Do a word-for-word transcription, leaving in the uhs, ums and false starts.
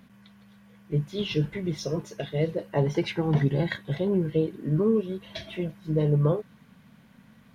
Les tiges pubescentes, raides, à la section angulaire, rainurées longitudinalement.